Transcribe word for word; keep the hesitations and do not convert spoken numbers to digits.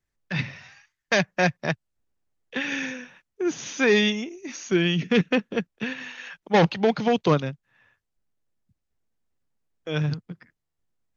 Sim, sim. Bom, que bom que voltou, né? É.